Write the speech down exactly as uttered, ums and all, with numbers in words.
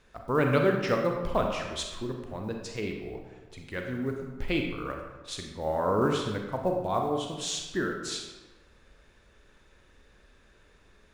Another jug of punch was put upon the table, together with a paper, cigars, and a couple bottles of spirits.